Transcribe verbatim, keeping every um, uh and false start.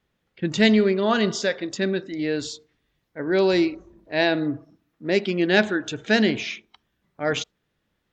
Continuing on in Second Timothy is, I really am making an effort to finish our